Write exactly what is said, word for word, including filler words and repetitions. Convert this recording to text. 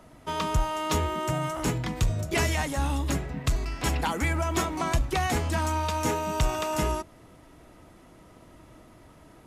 Yeah, yeah, yeah. Narira mama get down.